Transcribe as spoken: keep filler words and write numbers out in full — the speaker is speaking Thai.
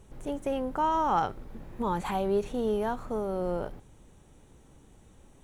จริงๆก็หมอใช้วิธีก็คือ